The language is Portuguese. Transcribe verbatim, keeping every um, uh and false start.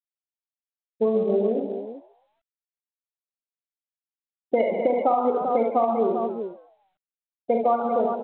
Uhum. Você corre, você corre, você corre